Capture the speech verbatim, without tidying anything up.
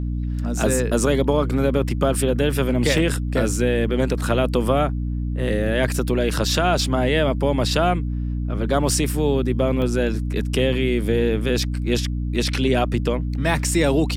אז, אז, אז רגע, בואו רק נדבר טיפה על פילדלפיה ונמשיך. כן, כן. אז uh, באמת התחלה טובה, uh, היה קצת אולי חשש, מה יהיה, מה פה, מה שם, אבל גם הוסיפו, דיברנו על זה, את קרי, ו- ויש יש, יש קליעה פתאום. מקסי הרוקי.